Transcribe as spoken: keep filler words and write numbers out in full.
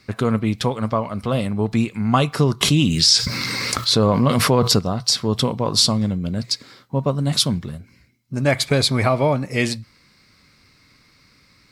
going to be talking about and playing will be Michael Keys. So I'm looking forward to that. We'll talk about the song in a minute. What about the next one, Blaine? The next person we have on is